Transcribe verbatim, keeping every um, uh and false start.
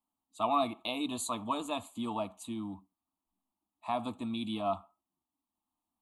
So I want to, A, just like, what does that feel like to have like the media